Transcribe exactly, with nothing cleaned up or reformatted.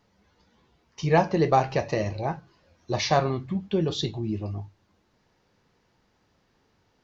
Tirate le barche a terra, lasciarono tutto e lo seguirono.